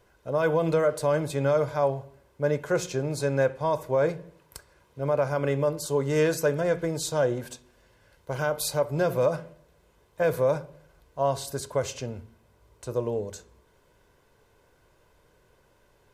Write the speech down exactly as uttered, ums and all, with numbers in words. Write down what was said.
And I wonder at times, you know, how many Christians in their pathway, no matter how many months or years they may have been saved, perhaps have never, ever asked this question to the Lord.